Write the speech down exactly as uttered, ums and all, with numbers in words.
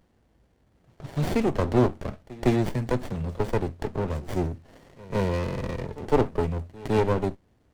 見せるかどうかっていう選択肢を残されておらず、えー、トロッコに乗っけられ